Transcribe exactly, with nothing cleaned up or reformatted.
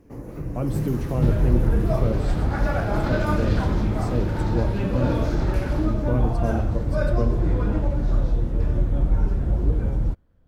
I'm still trying to think of the first twenty days, as you say, to what I can do by the time I got to twenty.